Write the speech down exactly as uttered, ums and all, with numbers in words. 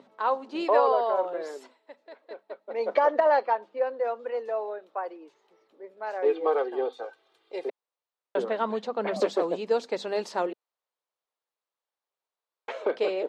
Aullidos. Hola, Carmen. Me encanta la canción de Hombre Lobo en París. Es maravillosa. Es maravillosa. Nos pega mucho con nuestros aullidos, que son el Saulito. Que